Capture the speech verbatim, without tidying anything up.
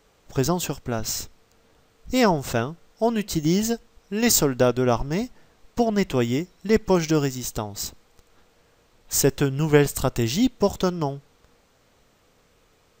présents sur place. Et enfin, on utilise les soldats de l'armée pour nettoyer les poches de résistance. Cette nouvelle stratégie porte un nom.